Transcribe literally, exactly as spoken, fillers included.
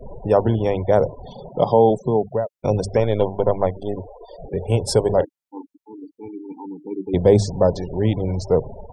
Y'all really ain't got a, a whole full understanding of it, but I'm like getting the hints of it like on a daily basis by just reading and stuff.